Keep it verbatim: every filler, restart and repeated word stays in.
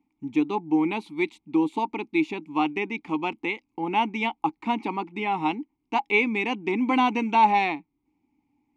ਜਦੋਂ ਬੋਨਸ ਵਿੱਚ ਦੋ ਸੌ ਪ੍ਰਤੀਸ਼ਤ ਵਾਧੇ ਦੀ ਖ਼ਬਰ 'ਤੇ ਉਨ੍ਹਾਂ ਦੀਆਂ ਅੱਖਾਂ ਚਮਕਦੀਆਂ ਹਨ ਤਾਂ ਇਹ ਮੇਰਾ ਦਿਨ ਬਣਾ ਦਿੰਦਾ ਹੈ।